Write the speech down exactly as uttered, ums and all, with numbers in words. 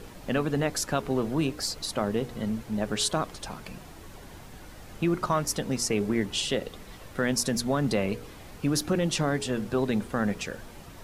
and over the next couple of weeks started and never stopped talking. He would constantly say weird shit. For instance, one day, he was put in charge of building furniture.